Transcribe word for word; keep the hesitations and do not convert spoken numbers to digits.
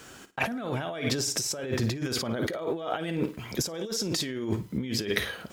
I don't know how I just decided to do this one. Oh, well, I mean, so I listen to music